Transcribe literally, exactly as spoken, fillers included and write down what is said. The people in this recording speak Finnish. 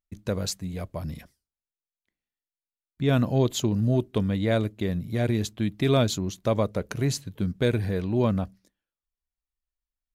riittävästi Japania. Pian Ootsuun muuttomme jälkeen järjestyi tilaisuus tavata kristityn perheen luona